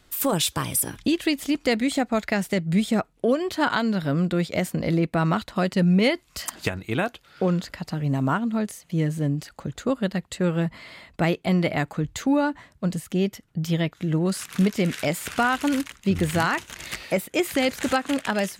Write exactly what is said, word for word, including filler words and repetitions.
Vorspeise. Eat, Read, Sleep, der Bücherpodcast, der Bücher unter anderem durch Essen erlebbar macht. Heute mit Jan Ehlert und Katharina Marenholz. Wir sind Kulturredakteure bei N D R Kultur und es geht direkt los mit dem Essbaren. Wie gesagt, es ist selbstgebacken, aber es